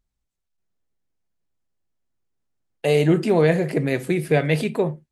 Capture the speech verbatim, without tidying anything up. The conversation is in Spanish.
El último viaje que me fui fue a México.